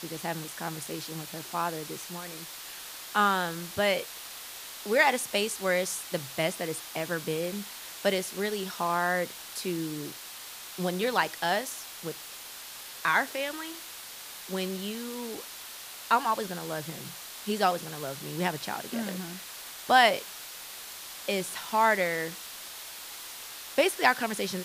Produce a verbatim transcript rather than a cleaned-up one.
just having this conversation with her father this morning. Um, but we're at a space where it's the best that it's ever been, but it's really hard to, when you're like us with our family, when you, I'm always going to love him. He's always going to love me. We have a child together. Mm-hmm. But it's harder. Basically, our conversation